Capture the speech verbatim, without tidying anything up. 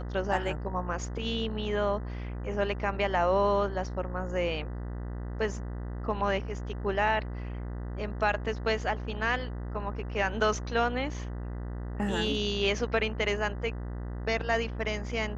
otro sale Ajá. como más tímido, eso le cambia la voz, las formas de, pues, como de gesticular. En partes, pues, al final, como que quedan dos clones Ajá. y es súper interesante ver la diferencia